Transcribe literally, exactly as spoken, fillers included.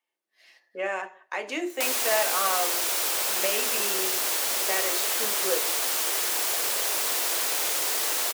Yeah, I do think that um maybe that is true good.